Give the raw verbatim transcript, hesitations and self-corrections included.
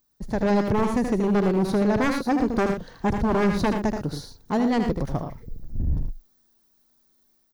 Esta rueda de prensa encendiendo el uso de la voz al doctor Arturo Santa Cruz. Adelante, por favor.